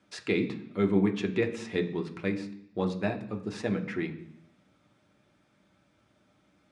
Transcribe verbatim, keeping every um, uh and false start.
Skate, over which a death's head was placed, was that of the cemetery.